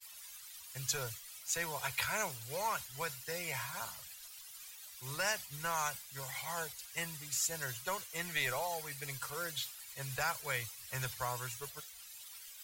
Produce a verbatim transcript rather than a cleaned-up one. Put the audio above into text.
and to say, well, I kind of want what they have. Let not your heart envy sinners. Don't envy at all. We've been encouraged in that way in the Proverbs, but